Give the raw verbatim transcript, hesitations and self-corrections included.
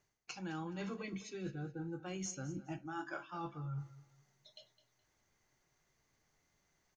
Canal never went further than the basin at Market Harborough.